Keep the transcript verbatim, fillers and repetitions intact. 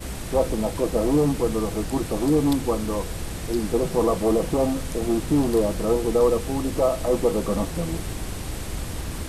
se hacen las cosas bien, cuando los recursos vienen, cuando el interés por la población es visible a través de la obra pública, hay que reconocerlo.